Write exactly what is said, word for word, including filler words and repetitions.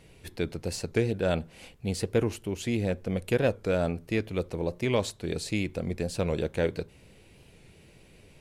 yhteyttä tässä tehdään, niin se perustuu siihen, että me kerätään tietyllä tavalla tilastoja siitä, miten sanoja käytetään.